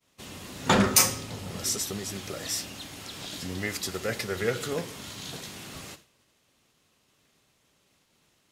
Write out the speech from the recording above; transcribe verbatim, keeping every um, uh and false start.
The system is in place. And we move to the back of the vehicle.